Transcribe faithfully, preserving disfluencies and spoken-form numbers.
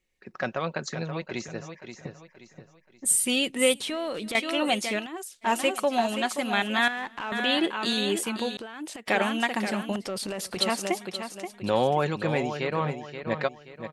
que cantaban canciones muy tristes. Sí, de hecho, ya que lo mencionas, hace como una semana Avril y Simple Plan sacaron una canción juntos. ¿La escuchaste? No, es lo que me dijeron. Me acabo, me